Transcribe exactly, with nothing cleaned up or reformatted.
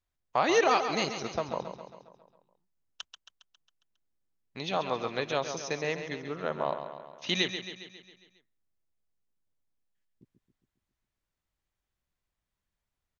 Hayır abi. Neyse tamam. Ne canlıdır ne cansız seni hem güldürür hem ağ- Film.